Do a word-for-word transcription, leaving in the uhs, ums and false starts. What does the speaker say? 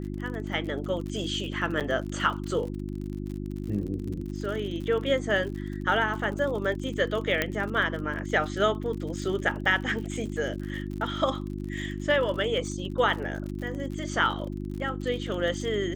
他们才能够继续他们的炒作。嗯嗯嗯，所以就变成好啦，反正我们记者都给人家骂的嘛，小时候不读书，长大当记者，然后所以我们也习惯了。但是至少要追求的是